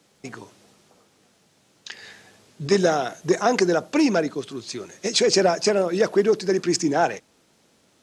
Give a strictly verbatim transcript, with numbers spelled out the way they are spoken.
della, de, anche della prima ricostruzione, e cioè c'era, c'erano gli acquedotti da ripristinare.